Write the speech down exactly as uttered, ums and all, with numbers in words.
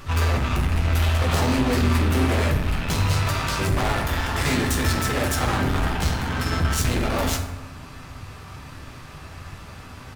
The only way you can do that is by paying attention to that timeline. Stay up.